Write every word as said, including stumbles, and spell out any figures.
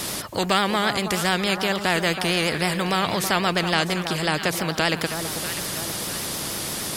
Obama इंतजामिया के al Qaeda के रहनुमा ओसामा बिन लादेन की हलाकत से मुताल्लिक़